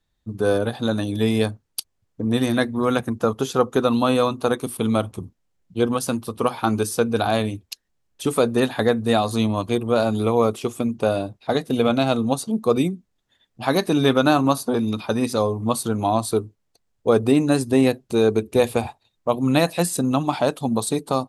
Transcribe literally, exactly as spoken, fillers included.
ده رحلة نيلية. النيل هناك بيقول لك انت بتشرب كده المية وانت راكب في المركب، غير مثلا انت تروح عند السد العالي تشوف قد ايه الحاجات دي عظيمة، غير بقى اللي هو تشوف انت الحاجات اللي بناها المصري القديم، الحاجات اللي بناها المصري الحديث او المصري المعاصر، وقد ايه الناس ديت بتكافح رغم ان هي تحس ان هم حياتهم بسيطة.